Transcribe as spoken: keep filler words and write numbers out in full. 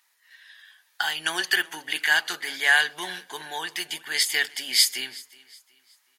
Ha inoltre pubblicato degli album con molti di questi artisti.